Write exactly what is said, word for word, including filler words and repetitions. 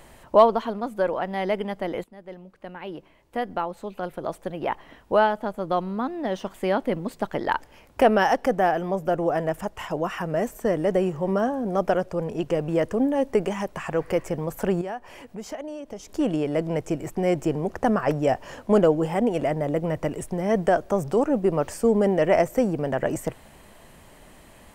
وأوضح المصدر أن لجنة الإسناد المجتمعي تتبع السلطة الفلسطينية وتتضمن شخصيات مستقلة. كما أكد المصدر أن فتح وحماس لديهما نظرة إيجابية تجاه التحركات المصرية بشأن تشكيل لجنة الإسناد المجتمعي، منوها إلى أن لجنة الإسناد تصدر بمرسوم رئاسي من الرئيس